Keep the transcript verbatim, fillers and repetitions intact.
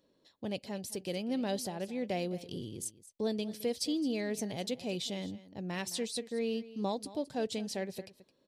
when it comes to getting the most out of your day with ease. Blending fifteen years in education, a master's degree, multiple coaching certifications,